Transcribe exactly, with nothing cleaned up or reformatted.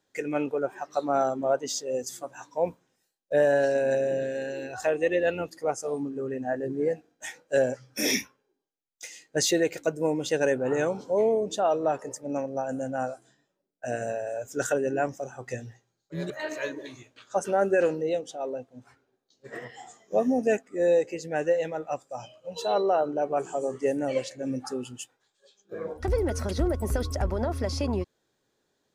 كلمه نقولها بحقها ما ما غاديش تفهم بحقهم. آه خير دليل انهم تكلاساو من الاولين عالميا. آه هادشي اللي كيقدموه ماشي غريب عليهم، وان شاء الله كنتمنى من الله اننا آه في الاخر ديال العام نفرحوا كامل. خاصنا نديروا النيه وان شاء الله يكون. والموضوع كيجمع دائما الابطال، وان شاء الله نلعبوا على الحظوظ ديالنا باش لا ما نتوجوش. قبل ما تخرجوا ما تنساوش تابوناو في لاشين